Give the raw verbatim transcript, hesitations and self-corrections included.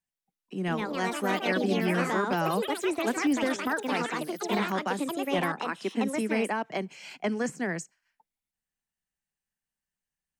You know, you know, let's, let's let Airbnb or Vrbo, let's use their, let's use their smart pricing. pricing. It's going to help us get our occupancy rate up. And, and listeners,